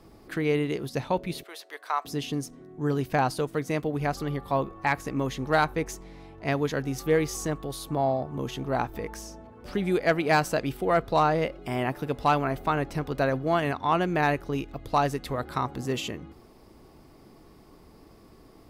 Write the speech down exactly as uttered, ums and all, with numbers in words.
created. It was to help you spruce up your compositions really fast. So for example, we have something here called Accent Motion Graphics, and which are these very simple small motion graphics. Preview every asset before I apply it, and I click apply when I find a template that I want, and it automatically applies it to our composition.